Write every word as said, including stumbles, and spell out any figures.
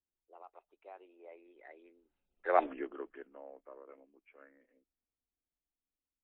la va a practicar y ahí... ahí... Pero vamos, yo creo que no tardaremos mucho en...